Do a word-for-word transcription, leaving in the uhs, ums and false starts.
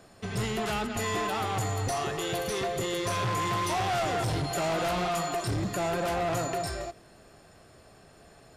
Sitaram Sitaram.